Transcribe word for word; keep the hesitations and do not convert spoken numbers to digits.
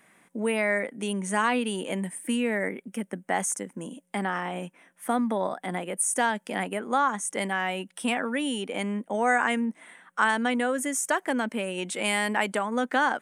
where the anxiety and the fear get the best of me, and I fumble and I get stuck and I get lost and I can't read, and or I'm uh, my nose is stuck on the page and I don't look up.